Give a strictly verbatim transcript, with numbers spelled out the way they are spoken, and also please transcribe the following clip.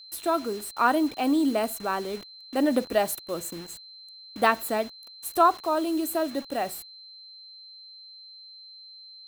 struggles aren't any less valid than a depressed person's. That said, stop calling yourself depressed.